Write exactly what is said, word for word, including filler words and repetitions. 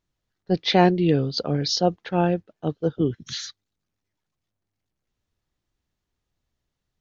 The Chandios are a subtribe of the Huthes.